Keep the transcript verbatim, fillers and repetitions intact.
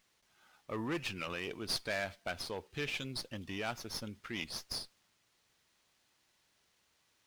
Originally it was staffed by Sulpicians and diocesan priests.